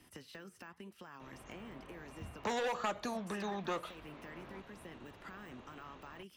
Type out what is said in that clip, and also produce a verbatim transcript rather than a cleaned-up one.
to show-stopping flowers and irresistible. Плохо, ты ублюдок. Saving thirty-three percent with Prime on all body